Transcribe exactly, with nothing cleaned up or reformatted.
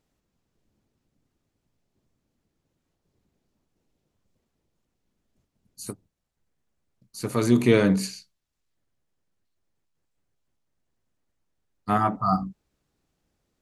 Você você fazia o que antes? Ah, tá.